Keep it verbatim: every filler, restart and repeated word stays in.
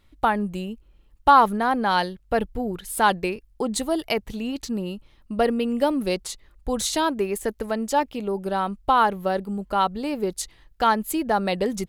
ਪਣ ਦੀ ਭਾਵਨਾ ਨਾਲ ਭਰਪੂਰ ਸਾਡੇ ਉੱਜਵਲ ਐਥਲੀਟ ਨੇ ਬਰਮਿੰਘਮ ਵਿੱਚ ਪੁਰਸ਼ਾਂ ਦੇ ਸਤਵੰਜਾ ਕਿਲੋਗ੍ਰਾਮ ਭਾਰ ਵਰਗ ਮੁਕਾਬਲੇ ਵਿੱਚ ਕਾਂਸੀ ਦਾ ਮੈਡਲ ਜਿੱਤਿਆ।